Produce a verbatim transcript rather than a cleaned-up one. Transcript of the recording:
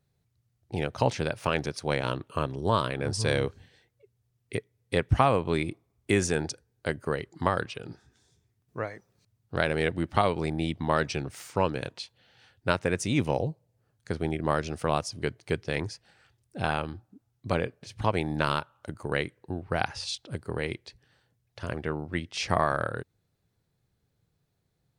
you know, culture that finds its way on online. And mm-hmm. so it it probably isn't a great margin. Right. Right. I mean, we probably need margin from it. Not that it's evil, because we need margin for lots of good good things. Um, but it's probably not a great rest, a great time to recharge.